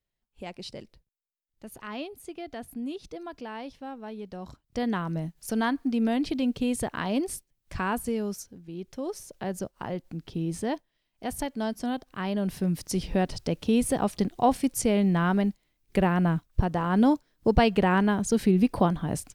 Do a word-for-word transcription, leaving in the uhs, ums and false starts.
hergestellt. Das Einzige, das nicht immer gleich war, war jedoch der Name. So nannten die Mönche den Käse einst Caseus Vetus, also alten Käse. Erst seit neunzehnhunderteinundfünfzig hört der Käse auf den offiziellen Namen Grana Padano, wobei Grana so viel wie Korn heißt.